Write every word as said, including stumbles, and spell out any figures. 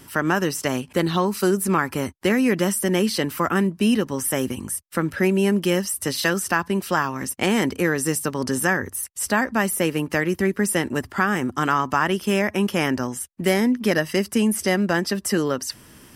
for Mother's Day, then Whole Foods Market. They're your destination for unbeatable savings. From premium gifts to show-stopping flowers and irresistible desserts. Start by saving thirty-three percent with Prime on all body care and candles. Then get a fifteen-stem bunch of tulips